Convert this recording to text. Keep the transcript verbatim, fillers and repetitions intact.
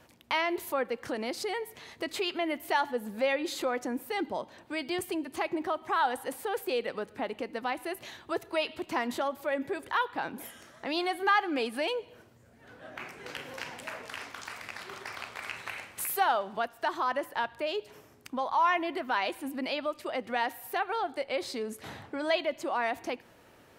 And for the clinicians, the treatment itself is very short and simple, reducing the technical prowess associated with predicate devices with great potential for improved outcomes. I mean, isn't that amazing? So, what's the hottest update? Well, our new device has been able to address several of the issues related to R F technology.